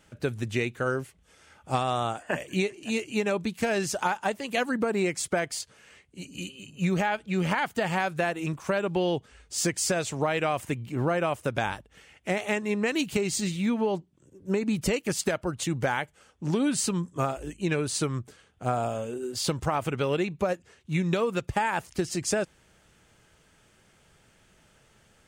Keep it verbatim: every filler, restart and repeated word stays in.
of the J curve. Uh, you, you, you know, because I, I think everybody expects you have you have to have that incredible success right off the right off the bat, and, and in many cases you will maybe take a step or two back, lose some uh, you know some uh, some profitability, but you know the path to success.